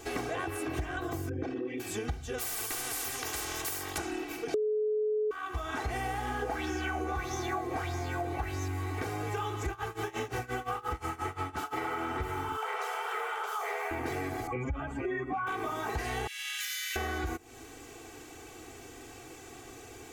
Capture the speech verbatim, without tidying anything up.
That's the kind of thing we do just. I'm ahead. Don't judge me at all. Judge me by my head.